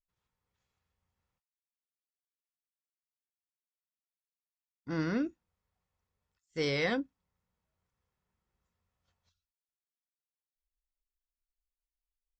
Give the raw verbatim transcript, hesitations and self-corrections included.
Mm? Sì?